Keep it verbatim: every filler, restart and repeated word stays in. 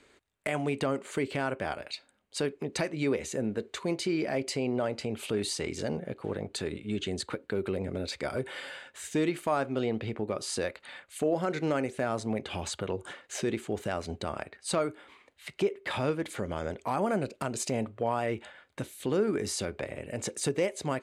and we don't freak out about it. So take the U S. In the twenty eighteen nineteen flu season, according to Eugene's quick Googling a minute ago, thirty-five million people got sick, four hundred ninety thousand went to hospital, thirty-four thousand died. So forget COVID for a moment. I want to understand why the flu is so bad. And so, so that's my